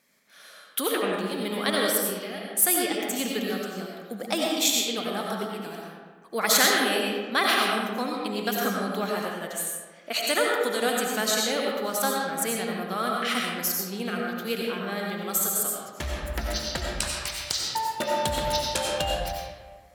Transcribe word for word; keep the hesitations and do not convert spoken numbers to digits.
طول عمري من وأنا وصغيرة سيئة كتير بالرياضيات وبأي إشي له علاقة بالإدارة، وعشان هيك ما رح أقولكم إني بفهم موضوع هذا الدرس. احترمت قدراتي الفاشلة وتواصلت مع زينة رمضان أحد المسؤولين عن تطوير الأعمال لمنصة صوت.